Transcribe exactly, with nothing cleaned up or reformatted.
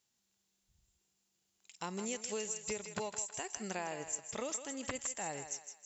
а мне твой sberbox так нравится просто не представить